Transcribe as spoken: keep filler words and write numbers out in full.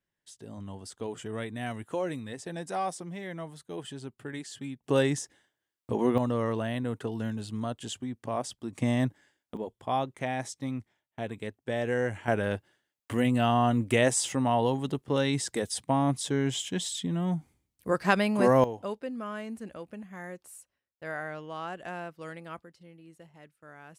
Still in Nova Scotia right now recording this, and it's awesome here. Nova Scotia is a pretty sweet place, but we're going to Orlando to learn as much as we possibly can about podcasting, how to get better, how to bring on guests from all over the place, get sponsors, just, you know, we're coming grow. with open minds and open hearts. There are a lot of learning opportunities ahead for us.